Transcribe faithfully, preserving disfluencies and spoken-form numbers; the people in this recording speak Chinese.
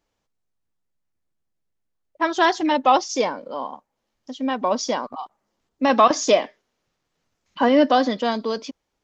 他们说他去卖保险了，他去卖保险了，卖保险，好，因为保险赚的多，听